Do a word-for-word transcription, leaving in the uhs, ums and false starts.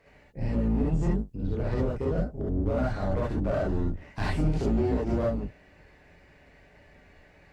احنا ننزل نزول حلوة كده وانا هعرفك بقى ال- هحكيلك الليلة دي بقى